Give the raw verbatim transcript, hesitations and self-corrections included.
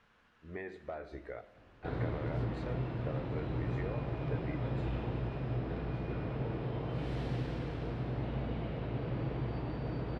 Més bàsica, encarregant-se de la transmissió de bits.